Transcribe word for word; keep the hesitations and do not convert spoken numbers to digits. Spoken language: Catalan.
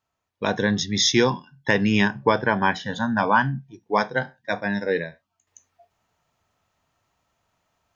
La transmissió tenia quatre marxes endavant i quatre cap enrere.